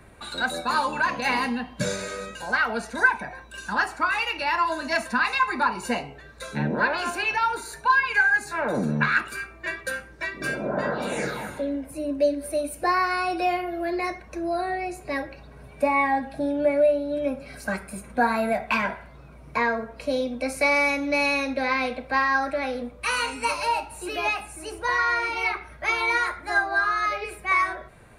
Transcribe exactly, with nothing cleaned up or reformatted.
The spout again. Well, that was terrific. Now let's try it again, only this time everybody sing. And let me see those spiders. Ah. Incy Bincy Spider went up toward his spout. Down came the rain and flushed the spider out. Out came the sun and dried the powder rain. And the itsy bitsy spider ran up the water spout.